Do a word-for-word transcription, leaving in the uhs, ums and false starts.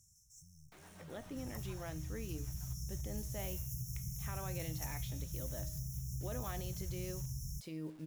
Let the energy run through you, but then say, how do I get into action to heal this? What do I need to do to